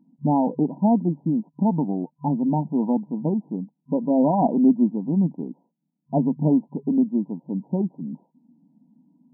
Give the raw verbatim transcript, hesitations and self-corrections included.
Now, it hardly seems probable as a matter of observation that there are images of images, as opposed to images of sensations.